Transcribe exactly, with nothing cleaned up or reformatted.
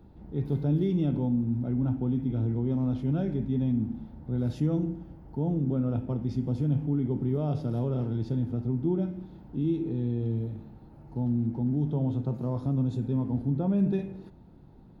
Esto está en línea con algunas políticas del gobierno nacional que tienen relación con bueno, las participaciones público-privadas a la hora de realizar infraestructura y eh, con, con gusto vamos a estar trabajando en ese tema conjuntamente.